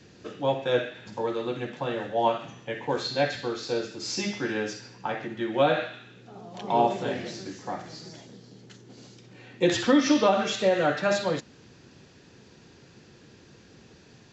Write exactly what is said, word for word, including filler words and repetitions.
well-fed or where they're living in plenty or want. And of course, the next verse says the secret is I can do what? All, All things through Christ. It's crucial to understand our testimonies